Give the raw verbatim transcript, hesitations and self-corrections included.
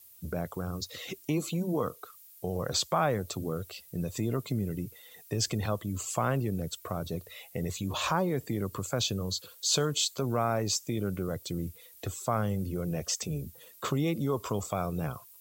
backgrounds. If you work or aspire to work in the theater community, this can help you find your next project. And if you hire theater professionals, search the Rise Theater Directory to find your next team. Create your profile now.